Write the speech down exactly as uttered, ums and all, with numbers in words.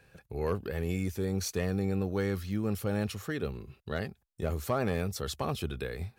or anything standing in the way of you and financial freedom, right? Yahoo Finance, our sponsor today,